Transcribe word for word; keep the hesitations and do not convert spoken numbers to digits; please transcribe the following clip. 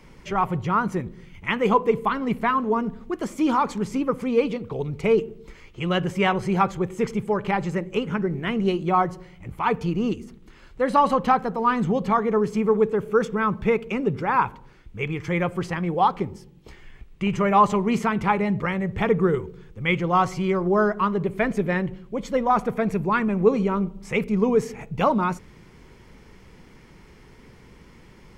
off of Johnson, and they hope they finally found one with the Seahawks receiver free agent Golden Tate. He led the Seattle Seahawks with sixty-four catches and eight hundred ninety-eight yards and five T Ds. There's also talk that the Lions will target a receiver with their first round pick in the draft, maybe a trade up for Sammy Watkins. Detroit also re-signed tight end Brandon Pettigrew. The major loss here were on the defensive end, which they lost defensive lineman Willie Young, safety Louis Delmas,